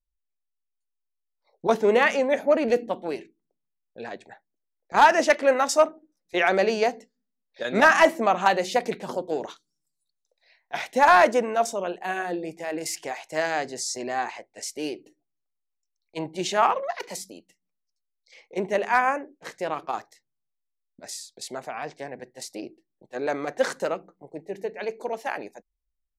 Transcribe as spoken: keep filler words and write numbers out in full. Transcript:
وثنائي محوري للتطوير الهجمة. فهذا شكل النصر في عملية يعني ما أثمر هذا الشكل كخطورة. احتاج النصر الآن لتاليسكا، احتاج السلاح التسديد، انتشار مع تسديد. انت الآن اختراقات بس بس ما فعلت جانب التسديد. انت لما تخترق ممكن ترتد عليك كرة ثانية.